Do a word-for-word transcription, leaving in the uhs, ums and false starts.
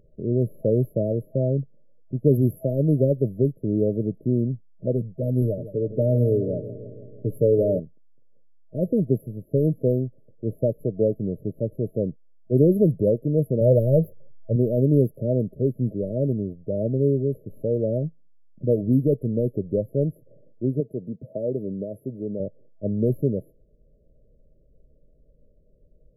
We were so satisfied because we finally got the victory over the team that had done us, that had dominated us for so long. I think this is the same thing with sexual brokenness, with sexual sin. There has been brokenness in our lives, and the enemy has come and taken ground and has dominated us for so long that we get to make a difference. We get to be part of a message and a, a mission of